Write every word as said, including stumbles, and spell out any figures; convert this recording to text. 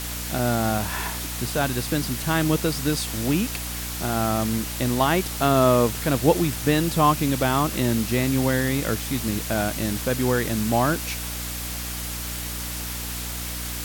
uh, decided to spend some time with us this week. Um, in light of kind of what we've been talking about in January, or excuse me, uh, in February and March,